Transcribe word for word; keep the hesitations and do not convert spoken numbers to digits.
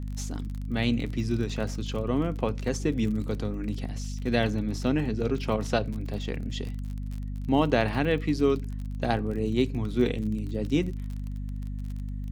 هستم و این اپیزود شصت و چهارم پادکست بیومکاترونیک است که در زمستان هزار و چهارصد منتشر میشه. ما در هر اپیزود درباره یک موضوع علمی جدید